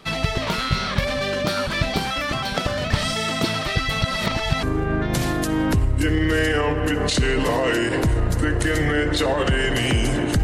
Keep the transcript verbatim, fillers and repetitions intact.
जिन्ने पीछे लाए ते किन्ने चारे नी